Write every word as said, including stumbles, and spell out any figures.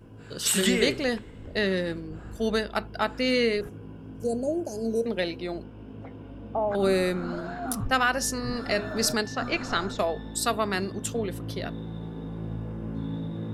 udvikle øh, gruppe, og, og det, det er nogle gange lidt en religion. Og øh, der var det sådan, at hvis man så ikke samsov, så var man utrolig forkert.